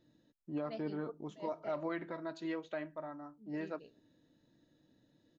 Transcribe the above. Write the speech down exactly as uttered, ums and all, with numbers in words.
या फिर नहीं, उसको बेस्ट है। अवॉइड करना चाहिए उस टाइम पर आना, ये जी सब। जी।